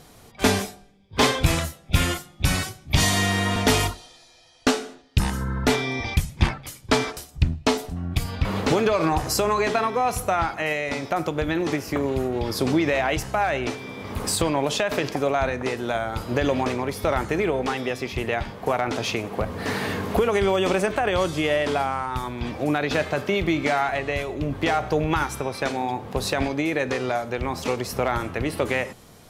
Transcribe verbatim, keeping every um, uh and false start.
Buongiorno, sono Gaetano Costa e intanto benvenuti su, su Guide iSpy. Sono lo chef e il titolare del, dell'omonimo ristorante di Roma in via Sicilia quarantacinque. Quello che vi voglio presentare oggi è la, una ricetta tipica ed è un piatto, un must possiamo, possiamo dire del, del nostro ristorante, visto che